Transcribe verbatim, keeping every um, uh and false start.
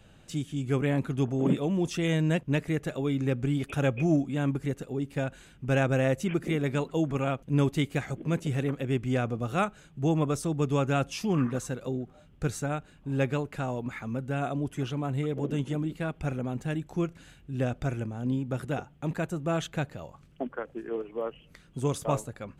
تیکی گەورەیان کردو بۆی ئەو موچەیە نەکرێتە ئەوەی لە بری قەرەبوو یان بکرێتە ئەوەی کە بەرابەرایەتی بکرێت لەگەڵ ئەو بڕە نەوتەی کە حکومەتی هەرێم ئەبێ بیا بەبەغا بۆ مەبەستە و بەدوادات چوون لەسەر ئەو پرسە لەگەڵ کاوە محەممەددا ئەم و توێژەمان هەیە بۆ دەنگی ئەمریکا پەرلەمانتاری کورد لە پەرلەمانی بەغدا. ئەم کاتت باش کاکاوە. ئەم کاتی ئێوەش باش. زۆر سپاس دەکەم.